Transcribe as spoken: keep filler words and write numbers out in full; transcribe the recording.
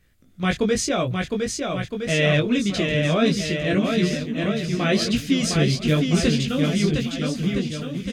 mais comercial, mais comercial, mais comercial. É, o Limite Entre Nós era um filme mais difícil, que muita gente não viu, muita gente não viu.